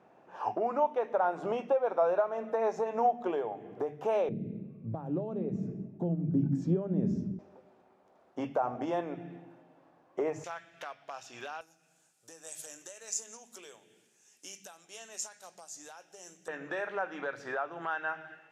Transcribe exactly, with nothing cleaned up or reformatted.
Uno que transmite verdaderamente ese núcleo. ¿De qué? Valores, convicciones. Y también esa capacidad de defender ese núcleo. Y también esa capacidad de entender la diversidad humana